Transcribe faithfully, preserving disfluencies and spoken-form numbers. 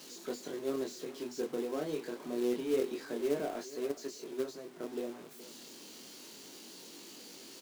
Распространенность таких заболеваний, как малярия и холера, остается серьезной проблемой.